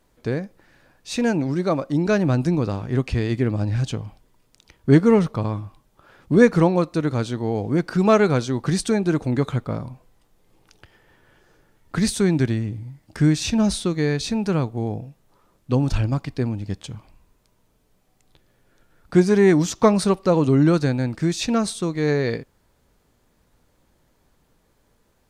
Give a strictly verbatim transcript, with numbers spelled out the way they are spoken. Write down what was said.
때 신은 우리가 인간이 만든 거다 이렇게 얘기를 많이 하죠. 왜 그럴까? 왜 그런 것들을 가지고, 왜 그 말을 가지고 그리스도인들을 공격할까요? 그리스도인들이 그 신화 속의 신들하고 너무 닮았기 때문이겠죠. 그들이 우스꽝스럽다고 놀려대는 그 신화 속의